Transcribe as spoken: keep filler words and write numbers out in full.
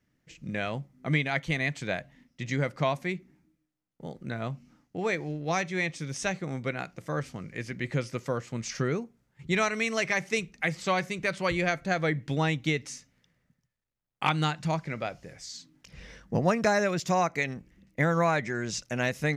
No. I mean, I can't answer that. Did you have coffee? Well, no. Well, wait, well, why'd you answer the second one but not the first one? Is it because the first one's true? You know what I mean? Like, I think, I so I think that's why you have to have a blanket, I'm not talking about this. Well, one guy that was talking, Aaron Rodgers, and I think